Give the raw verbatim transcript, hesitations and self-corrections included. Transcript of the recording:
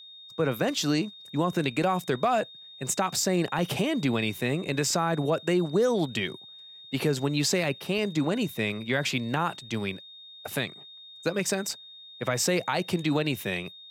But eventually, you want them to get off their butt and stop saying, I can do anything, and decide what they will do. Because when you say I can do anything, you're actually not doing a thing. Does that make sense? If I say I can do anything,